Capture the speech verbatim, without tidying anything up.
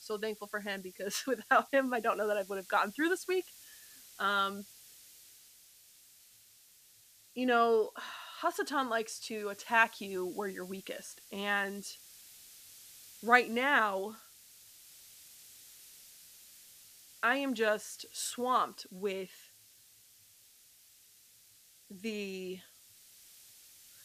so thankful for him, because without him, I don't know that I would have gotten through this week. Um, you know, Hasatan likes to attack you where you're weakest. And right now, I am just swamped with the